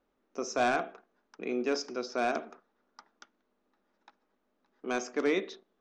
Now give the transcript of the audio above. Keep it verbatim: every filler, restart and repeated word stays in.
the sap, ingest the sap, masquerade,